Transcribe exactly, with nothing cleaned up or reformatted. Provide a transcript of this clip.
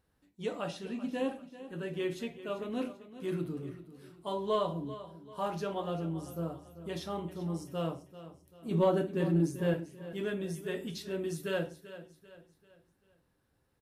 Ya aşırı gider ya da gevşek davranır, geri durur. Allah'ım harcamalarımızda, yaşantımızda, ibadetlerimizde, yememizde, içmemizde,